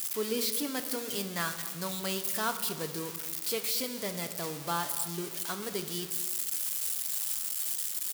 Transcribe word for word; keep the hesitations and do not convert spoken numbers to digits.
ꯄꯨꯂꯤꯁꯀꯤ ꯃꯇꯨꯡ ꯏꯟꯅ ꯅꯣꯡꯃꯩ ꯀꯥꯞꯈꯤꯕꯗꯨ ꯆꯦꯛꯁꯤꯟꯗꯅ ꯇꯧꯕ ꯂꯨꯠ ꯑꯃꯗꯒꯤ